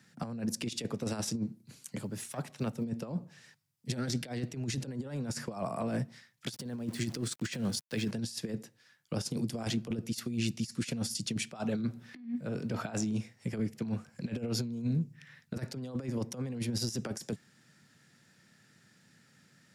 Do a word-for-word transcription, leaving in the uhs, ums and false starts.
A ona vždycky ještě jako ta zásadní jakoby fakt na tom je to, že ona říká, že ty muži to nedělají na schvál, ale prostě nemají tu žitou zkušenost. Takže ten svět vlastně utváří podle té svojí žitý zkušenosti, čímž pádem mm-hmm. dochází jakoby k tomu nedorozumění. No tak to mělo být o tom, jenomže my jsme si pak spe-